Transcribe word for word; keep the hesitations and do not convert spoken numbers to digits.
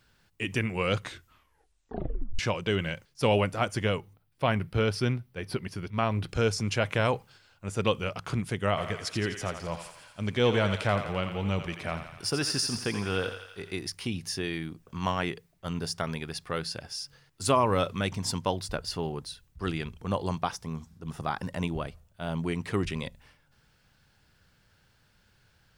It didn't work. Shot at doing it. So I went, I had to go find a person. They took me to the manned person checkout. And I said, look, I couldn't figure out how to get the security tags off. And the girl behind the counter went, well, nobody can. So this is something that is key to my understanding of this process. Zara making some bold steps forwards. Brilliant. We're not lambasting them for that in any way. Um, we're encouraging it.